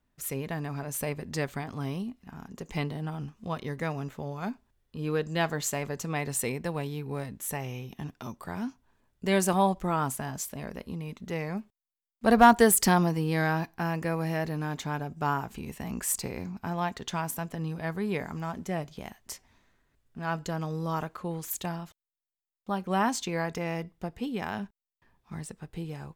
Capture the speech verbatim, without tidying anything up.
seed. I know how to save it differently, uh, depending on what you're going for. You would never save a tomato seed the way you would, say, an okra. There's a whole process there that you need to do. But about this time of the year, I, I go ahead and I try to buy a few things too. I like to try something new every year. I'm not dead yet. And I've done a lot of cool stuff. Like last year I did papilla, or is it papillo?